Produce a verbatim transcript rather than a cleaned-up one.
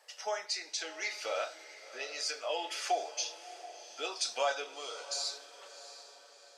Point in Tarifa, there is an old fort built by the Moors.